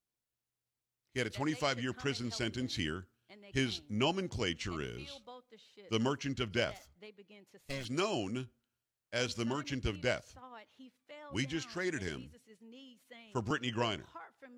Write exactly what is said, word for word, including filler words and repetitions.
He had a twenty-five-year prison sentence here. His nomenclature is the Merchant of Death. He's known as the Merchant of Death. We just traded him for Brittany Griner.